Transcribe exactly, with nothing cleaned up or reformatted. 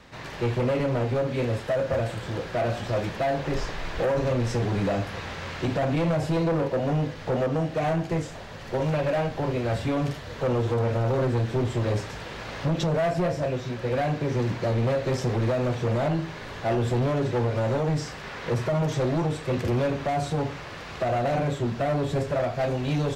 que genere mayor bienestar para sus, para sus habitantes, orden y seguridad. Y también haciéndolo como, como nunca antes, con una gran coordinación con los gobernadores del sur sureste. Muchas gracias a los integrantes del Gabinete de Seguridad Nacional, a los señores gobernadores. Estamos seguros que el primer paso para dar resultados es trabajar unidos